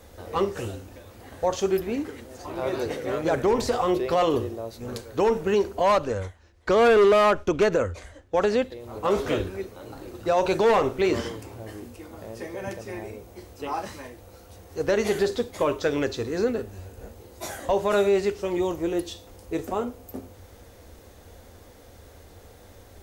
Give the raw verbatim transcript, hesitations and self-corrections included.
Uncle. What should it be? Other. Yeah, don't say uncle. Don't bring a there. Ka and la together. What is it? Uncle. Yeah, okay, go on, please. Yeah, there is a district called Changanacheri, isn't it? How far away is it from your village, Irfan?